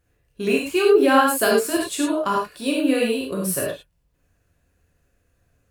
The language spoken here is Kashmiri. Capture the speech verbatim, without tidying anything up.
لیتھیم یا سلفر چھُ اکھ کیٖمیٲیی عُنصر۔